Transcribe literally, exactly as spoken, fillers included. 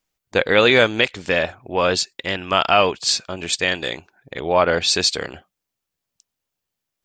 The earlier mikveh was, in Ma'at's understanding, a water cistern.